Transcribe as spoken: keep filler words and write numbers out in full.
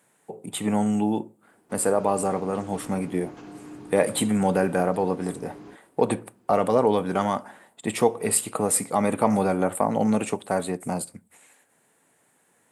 O iki bin onlu mesela bazı arabaların hoşuma gidiyor. Veya iki bin model bir araba olabilirdi. O tip arabalar olabilir ama işte çok eski klasik Amerikan modeller falan onları çok tercih etmezdim.